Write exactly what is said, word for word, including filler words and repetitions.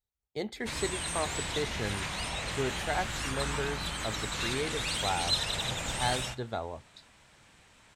Intercity competition to attract members of the creative class has developed.